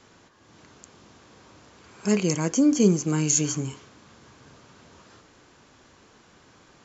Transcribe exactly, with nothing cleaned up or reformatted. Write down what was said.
валера один день из моей жизни